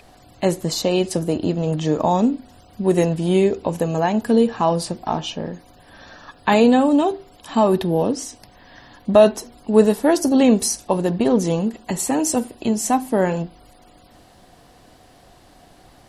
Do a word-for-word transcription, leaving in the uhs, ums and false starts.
as the shades of the evening drew on, within view of the melancholy house of Usher. I know not how it was, but with the first glimpse of the building, a sense of insufferable